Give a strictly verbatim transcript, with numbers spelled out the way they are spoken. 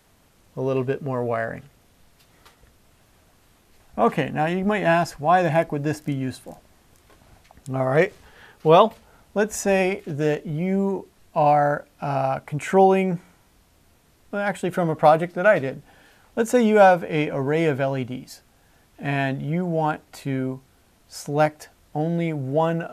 a little bit more wiring. Okay, now you might ask, why the heck would this be useful? All right, well, let's say that you are uh, controlling, well, actually from a project that I did. Let's say you have an array of L E Ds and you want to select only one